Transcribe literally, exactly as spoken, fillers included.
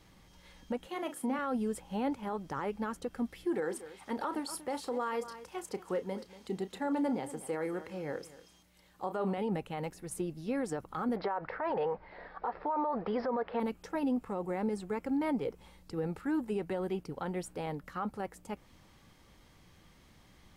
Mechanics now use handheld diagnostic computers and other specialized test equipment to determine the necessary repairs. Although many mechanics receive years of on-the-job training, a formal diesel mechanic training program is recommended to improve the ability to understand complex tech.